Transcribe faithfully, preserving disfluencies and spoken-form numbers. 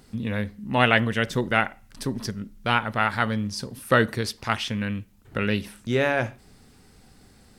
you know, my language, I talk that talk to that about having sort of focus, passion and belief. Yeah.